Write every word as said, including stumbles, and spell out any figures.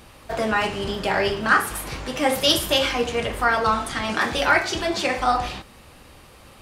The My Beauty Diary masks because they stay hydrated for a long time and they are cheap and cheerful.